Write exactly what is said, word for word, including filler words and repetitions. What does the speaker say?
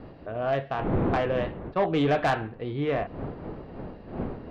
เอ้ยสัตว์ไปเลยโชคดีแล้วกันไอ้เหี้ย